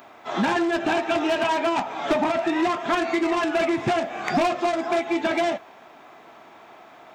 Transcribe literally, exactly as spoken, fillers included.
नैन में तय कर लिया जाएगा तो फरतुल्लाह खान की नुमाइंदगी से दो सौ रुपए की जगह